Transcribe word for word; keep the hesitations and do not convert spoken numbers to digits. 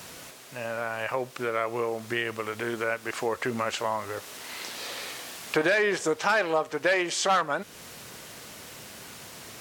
And I hope that I will be able to do that before too much longer. Today's, the title of today's sermon